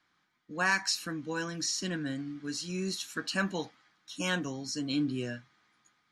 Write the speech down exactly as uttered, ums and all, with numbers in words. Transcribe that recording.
Wax from boiling cinnamon was used for temple candles in India.